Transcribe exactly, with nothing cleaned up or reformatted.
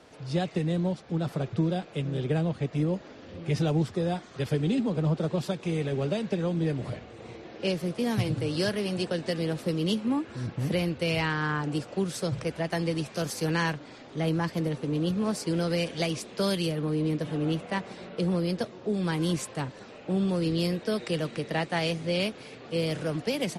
Ya tenemos una fractura en el gran objetivo, que es la búsqueda del feminismo, que no es otra cosa que la igualdad entre el hombre y la mujer. Efectivamente, yo reivindico el término feminismo uh-huh. frente a discursos que tratan de distorsionar la imagen del feminismo. Si uno ve la historia del movimiento feminista, es un movimiento humanista, un movimiento que lo que trata es de eh, romper esa